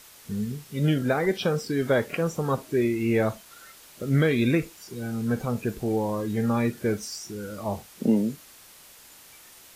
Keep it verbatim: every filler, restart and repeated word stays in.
Mm. I nuläget känns det ju verkligen som att det är möjligt med tanke på Uniteds ja, mm.